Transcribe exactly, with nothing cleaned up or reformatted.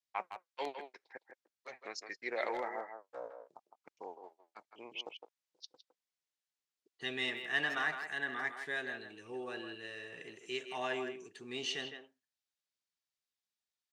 ناس كتيرة أوي تمام. انا معاك انا معاك فعلا اللي هو الاي اي والاوتوميشن